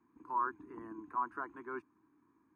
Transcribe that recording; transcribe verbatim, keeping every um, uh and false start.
part in contract negotiations.